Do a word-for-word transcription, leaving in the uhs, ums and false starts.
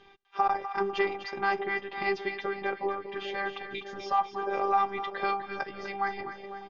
Hi, I'm James, and I created Hands Free Coding dot org to share techniques and software that allow me to code without using my hands.